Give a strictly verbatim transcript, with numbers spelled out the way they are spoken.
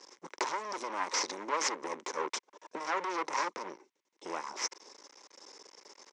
What kind of an accident was it, Redcoat? And how did it happen? He asked.